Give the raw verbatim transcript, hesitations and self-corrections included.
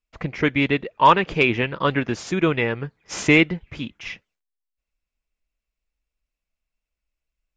contributed on occasion under the pseudonym Sid Peach.